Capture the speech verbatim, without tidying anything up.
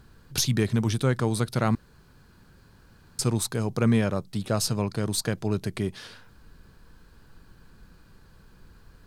příběh, nebo že to je kauza, která se ruského premiéra, týká se velké ruské politiky.